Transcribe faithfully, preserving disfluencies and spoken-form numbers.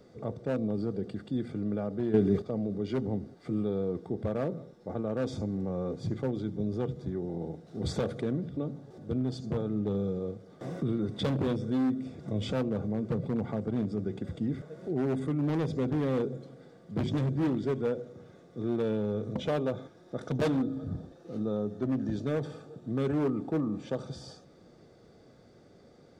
أبطالنا زاد كيف كيف الملاعبية اللي قاموا بواجبهم في الكوباراب وعلى راسهم سي فوزي بنزرتي وستاف كامل. بالنسبة للتشامبيونز ليج إن شاء الله معناتها نكونوا حاضرين زاد كيف كيف. وفي المناسبة دي باش نهديو زاد إن شاء الله قبل ألفين وتسعطاش مريول كل شخص